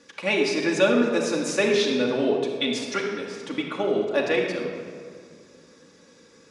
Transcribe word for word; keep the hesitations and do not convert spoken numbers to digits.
case, it is only the sensation that ought, in strictness, to be called a datum.